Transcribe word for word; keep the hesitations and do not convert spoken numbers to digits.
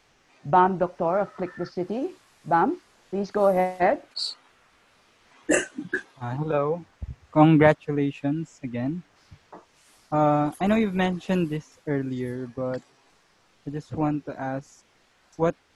Bam Doctor of Click the City. Bam, please go ahead. Uh, hello. Congratulations again. Uh, I know you've mentioned this earlier, but I just want to ask, what